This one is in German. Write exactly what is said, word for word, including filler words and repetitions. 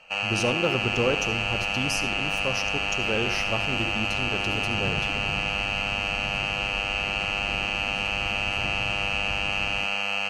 Besondere Bedeutung hat dies in infrastrukturell schwachen Gebieten der Dritten Welt.